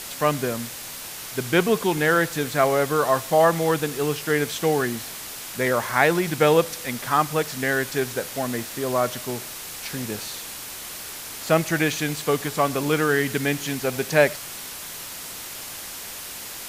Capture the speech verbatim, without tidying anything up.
from them. The biblical narratives, however, are far more than illustrative stories. They are highly developed and complex narratives that form a theological treatise. Some traditions focus on the literary dimensions of the text.